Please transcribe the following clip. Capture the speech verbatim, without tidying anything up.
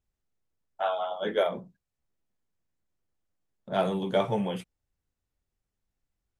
Ah, legal. Ah, no lugar romântico.